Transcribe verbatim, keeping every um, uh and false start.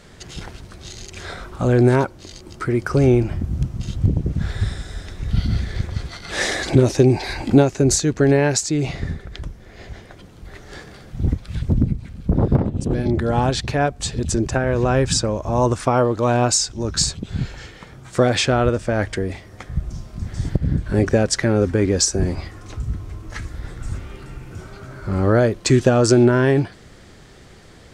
Other than that, pretty clean. Nothing, nothing super nasty. It's been garage kept its entire life, so all the fiberglass looks fresh out of the factory. I think that's kind of the biggest thing. All right, two thousand nine